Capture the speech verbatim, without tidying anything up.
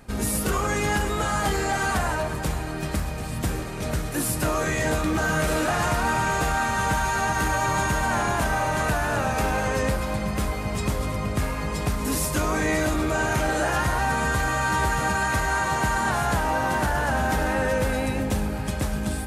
The story of my life, the story of my life, the story of my life.